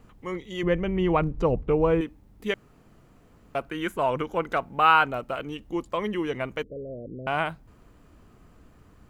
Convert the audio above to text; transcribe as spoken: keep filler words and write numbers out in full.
มึงอีเวนต์มันมีวันจบด้วยเที่ยงตีสองทุกคนกลับบ้านอ่ะแต่อันนี้กูต้องอยู่อย่างนั้นไปตลอดนะ